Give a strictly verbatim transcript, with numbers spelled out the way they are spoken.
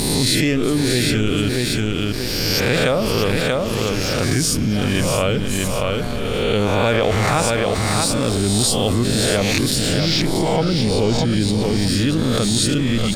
uns fehlen irgendwelche, irgendwelche Sprecher oder Journalisten in dem Fall, in dem Fall äh, weil wir auch einen Cast, weil wir auch einen Cast, also wir mussten auch wirklich, wir haben wirklich zugeschickt bekommen, die Leute, die wir synchronisieren, und dann mussten wir die